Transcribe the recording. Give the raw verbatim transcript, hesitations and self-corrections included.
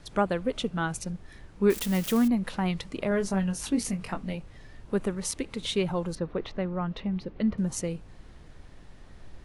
His brother Richard Marsden worked an adjoining claim to the Arizona Sluicing Company, with the respected shareholders of which they were on terms of intimacy.